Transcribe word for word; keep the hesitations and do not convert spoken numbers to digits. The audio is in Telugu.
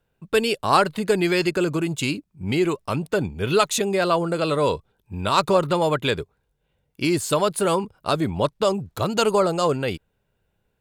కంపెనీ ఆర్థిక నివేదికల గురించి మీరు అంత నిర్లక్ష్యంగా ఎలా ఉండగలరో నాకు అర్థం అవ్వట్లేదు. ఈ సంవత్సరం అవి మొత్తం గందరగోళంగా ఉన్నాయి.